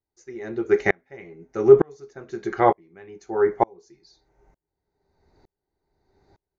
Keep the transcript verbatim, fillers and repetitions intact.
Towards the end of the campaign, the Liberals attempted to copy many Tory policies.